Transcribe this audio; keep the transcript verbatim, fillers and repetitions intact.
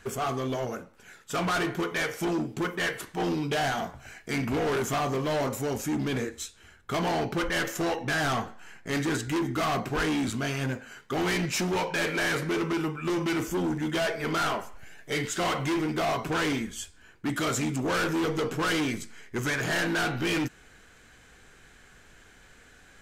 Glorify the Lord. Somebody put that food, put that spoon down and glorify the Lord for a few minutes. Come on, put that fork down and just give God praise, man. Go in and chew up that last little bit of, little bit of food you got in your mouth and start giving God praise, because he's worthy of the praise. If it had not been